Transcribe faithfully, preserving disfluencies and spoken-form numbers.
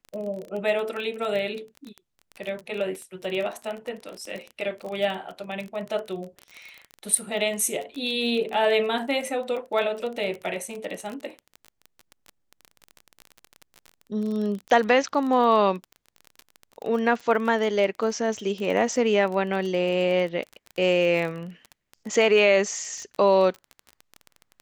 o, o ver otro libro de él y creo que lo disfrutaría bastante, entonces creo que voy a, a tomar en cuenta tu, tu sugerencia. Y además de ese autor, ¿cuál otro te parece interesante? Mm, tal vez como una forma de leer cosas ligeras sería bueno leer em, series o